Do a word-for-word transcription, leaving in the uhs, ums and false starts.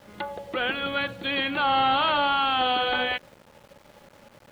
प्रणवत नाय